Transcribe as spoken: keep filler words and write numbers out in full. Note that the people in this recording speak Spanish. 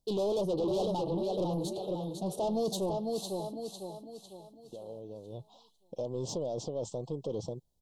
y luego los devolví al mar, ¿no? Pero me gusta, me gusta mucho, mucho, mucho, mucho. Ya veo, ya veo. A mí se me hace bastante interesante